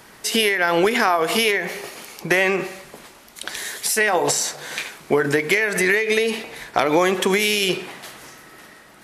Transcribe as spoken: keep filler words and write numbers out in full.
Here, and we have here then cells where the gas directly are going to be